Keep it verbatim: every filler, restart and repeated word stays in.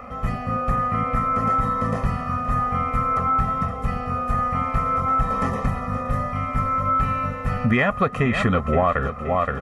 The application of water, water